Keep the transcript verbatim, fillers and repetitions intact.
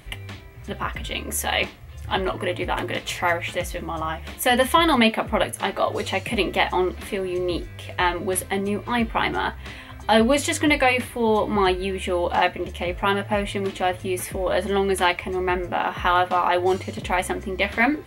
the packaging, so I'm not going to do that. I'm going to cherish this with my life. So the final makeup product I got, which I couldn't get on Feel Unique, um, was a new eye primer. I was just going to go for my usual Urban Decay Primer Potion, which I've used for as long as I can remember. However, I wanted to try something different.